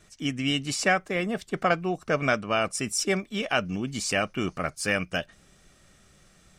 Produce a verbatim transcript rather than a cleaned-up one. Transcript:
и две десятых, а нефтепродуктов на двадцать семь и одну десятую процента.